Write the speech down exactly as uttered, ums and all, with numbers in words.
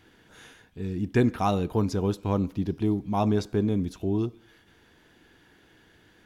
i den grad grund til at ryste på hånden, fordi det blev meget mere spændende, end vi troede.